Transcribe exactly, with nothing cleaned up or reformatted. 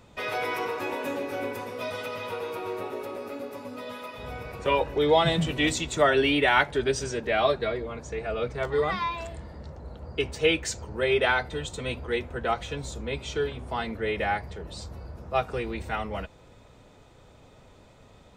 So we want to introduce you to our lead actor. This is Adele. Adele, you want to say hello to everyone? Hi. It takes great actors to make great productions, so make sure you find great actors. Luckily, we found one.